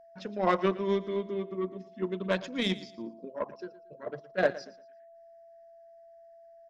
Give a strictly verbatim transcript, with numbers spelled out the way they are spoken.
arte móvel do, do, do, do filme do Matt Reeves, do, com Robert, com Robert Pattinson.